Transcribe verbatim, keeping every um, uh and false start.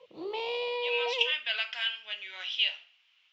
You must try belacan when you are here.